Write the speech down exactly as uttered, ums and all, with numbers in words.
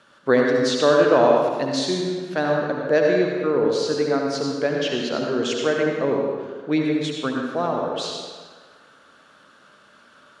Brandon started off and soon found a bevy of girls sitting on some benches under a spreading oak, weaving spring flowers.